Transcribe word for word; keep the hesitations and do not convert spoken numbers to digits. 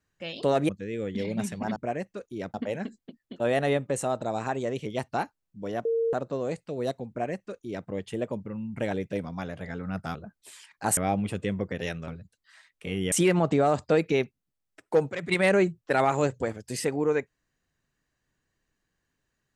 Okay. Todavía, como te digo, llevo una semana para esto y apenas, todavía no había empezado a trabajar y ya dije, ya está, voy a pasar todo esto, voy a comprar esto y aproveché y le compré un regalito a mi mamá, le regalé una tabla. Hace mucho tiempo queriéndole. Que sí desmotivado estoy, que compré primero y trabajo después. Estoy seguro de